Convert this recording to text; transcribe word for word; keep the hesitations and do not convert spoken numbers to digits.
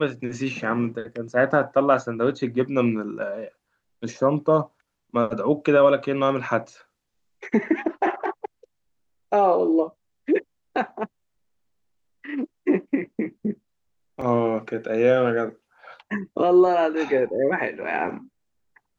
ما تتنسيش يا عم، انت كان ساعتها هتطلع سندوتش الجبنة من ال- من الشنطة، مدعوك كده ولا كأنه عامل حادثة. اه والله. اه كانت أيام يا جدع. والله العظيم كانت ايام حلوه يا عم.